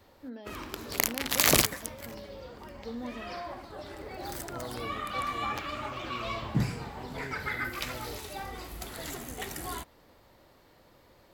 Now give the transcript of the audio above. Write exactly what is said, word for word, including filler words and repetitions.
Mais c'est même pas de moins en moins.